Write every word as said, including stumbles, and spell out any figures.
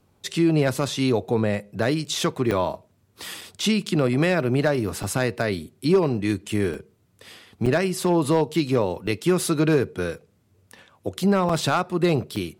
地球に優しいお米、第一食料。地域の夢ある未来を支えたい、イオン琉球。未来創造企業、レキオスグループ。沖縄シャープ電機。